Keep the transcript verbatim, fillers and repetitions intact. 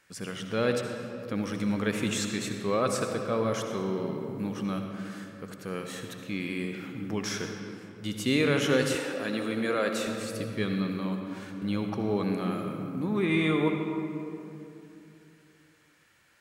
возрождать. К тому же демографическая ситуация такова, что нужно как-то все-таки больше детей рожать, а не вымирать постепенно, но неуклонно. Ну и вот